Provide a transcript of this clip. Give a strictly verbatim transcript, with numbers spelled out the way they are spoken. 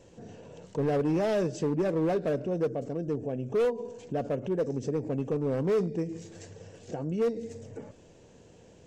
Con la Brigada de Seguridad Rural para todo el departamento en Juanico, la apertura de la comisaría en Juanico nuevamente. También